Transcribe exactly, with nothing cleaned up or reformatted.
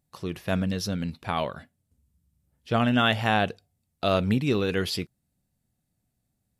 include feminism and power. John and I had a media literacy